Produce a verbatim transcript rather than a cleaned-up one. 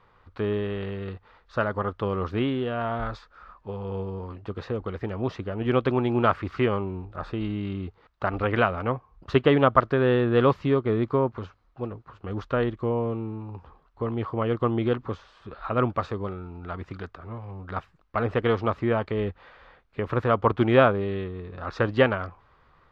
te sale a correr todos los días, o yo qué sé, o colecciona música, ¿no? Yo no tengo ninguna afición así tan reglada, ¿no? Sí que hay una parte de, del ocio que dedico, pues bueno, pues me gusta ir con, con mi hijo mayor, con Miguel, pues a dar un paseo con la bicicleta, ¿no? La, Palencia creo es una ciudad que, que ofrece la oportunidad de, al ser llana,